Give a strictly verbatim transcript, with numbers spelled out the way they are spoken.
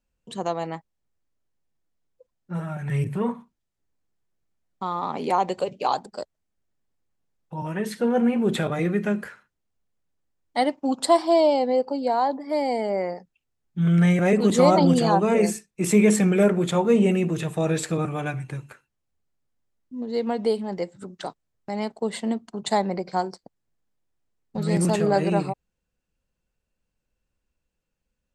पूछा था मैंने। आ, नहीं तो। हाँ, याद कर याद कर। फॉरेस्ट कवर नहीं पूछा भाई अभी तक। अरे पूछा है, मेरे को याद है। नहीं भाई, कुछ तुझे और नहीं पूछा याद होगा, है। इस इसी के सिमिलर पूछा होगा, ये नहीं पूछा फॉरेस्ट कवर वाला अभी तक। मुझे मत देखना, दे रुक जा। मैंने क्वेश्चन पूछा है मेरे ख्याल से। मुझे नहीं ऐसा पूछा लग भाई। रहा।